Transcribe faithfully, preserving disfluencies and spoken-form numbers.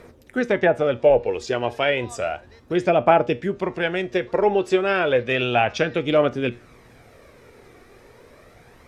Questa è Piazza del Popolo, siamo a Faenza. Questa è la parte più propriamente promozionale della cento chilometri del